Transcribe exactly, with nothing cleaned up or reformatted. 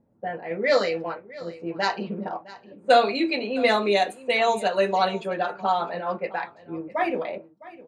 then I really want to receive that email. So you can email me at sales at leilani joy dot com and I'll get back to you right away.